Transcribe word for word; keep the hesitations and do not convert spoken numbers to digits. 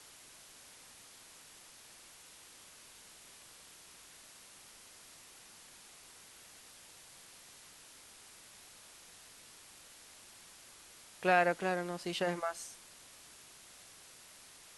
Claro, claro, no, sí, ya es más.